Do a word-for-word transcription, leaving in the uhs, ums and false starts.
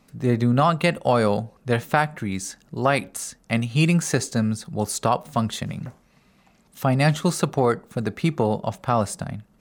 they do not get oil, their factories, lights, and heating systems will stop functioning. Financial support for the people of Palestine.